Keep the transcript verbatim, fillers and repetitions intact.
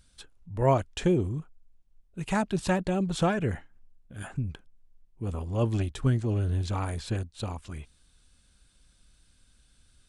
brought to, the captain sat down beside her, and, with a lovely twinkle in his eye, said softly,